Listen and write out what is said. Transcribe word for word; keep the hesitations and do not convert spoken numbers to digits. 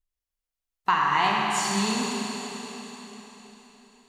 白棋，